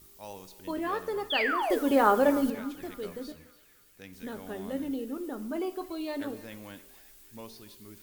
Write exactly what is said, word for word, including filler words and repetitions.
పురాతన కైలాస గుడి ఆవరణ ఎంత పెద్దదో నా కళ్ళను నేను నమ్మలేకపోయాను.